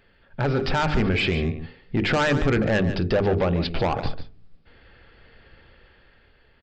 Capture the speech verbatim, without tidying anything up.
As a taffy machine, you try and put an end to Devil Bunny's plot.